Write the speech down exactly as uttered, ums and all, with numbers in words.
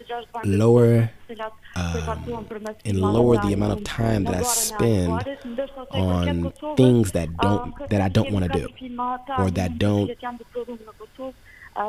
lower um, and lower the amount of time that I spend on things that don't that I don't want to do or that don't